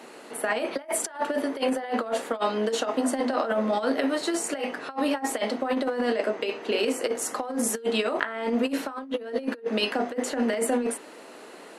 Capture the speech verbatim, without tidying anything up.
side. Let's start with the things that I got from the shopping center or a mall. It was just like how we have Centerpoint over there, like a big place. It's called Zudio, and we found really good makeup bits from there. So I'm excited.